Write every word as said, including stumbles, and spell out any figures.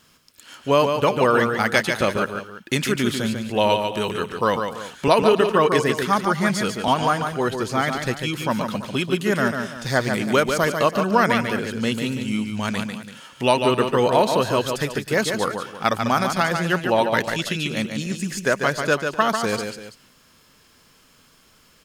Well, well don't, don't worry, worry, I got you covered. covered. Introducing, Introducing Blog Builder Pro. Blog Builder Pro is a comprehensive online course designed to take you from a complete beginner to having a website up and running that is making you money. Blog Builder Pro also helps take the guesswork out of monetizing your blog by teaching you an easy step-by-step process